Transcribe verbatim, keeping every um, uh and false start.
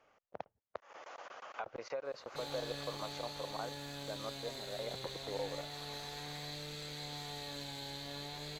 A pesar de su falta de formación formal, ganó tres medallas por su obra.